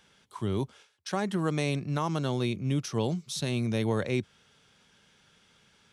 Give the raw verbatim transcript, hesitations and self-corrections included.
crew tried to remain nominally neutral, saying they were a